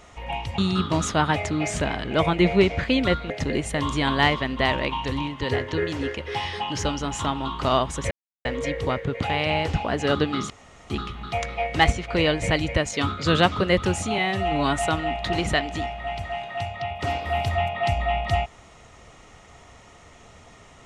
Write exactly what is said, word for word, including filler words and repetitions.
Bonsoir à tous. Le rendez-vous est pris maintenant tous les samedis en live and direct de l'île de la Dominique. Nous sommes ensemble encore ce samedi pour à peu près trois heures de musique. Massive Coyol, salutations. Joja connaît aussi, hein, nous ensemble tous les samedis.